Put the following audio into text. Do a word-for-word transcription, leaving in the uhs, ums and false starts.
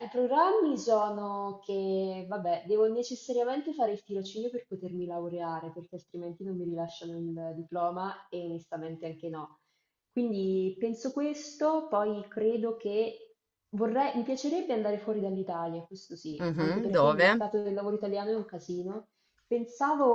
I programmi sono che, vabbè, devo necessariamente fare il tirocinio per potermi laureare, perché altrimenti non mi rilasciano il diploma e onestamente anche no. Quindi penso questo, poi credo che vorrei, mi piacerebbe andare fuori dall'Italia, questo sì, anche Mhm, perché il dove? mercato del lavoro italiano è un casino. Pensavo